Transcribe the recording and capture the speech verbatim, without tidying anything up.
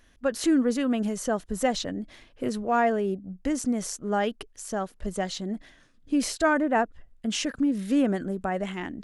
But soon resuming his self-possession, his wily, business-like self-possession, he started up and shook me vehemently by the hand.